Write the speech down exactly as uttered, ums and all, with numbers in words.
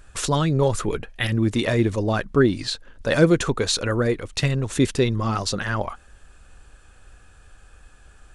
Flying northward, and with the aid of a light breeze, they overtook us at a rate of ten or fifteen miles an hour.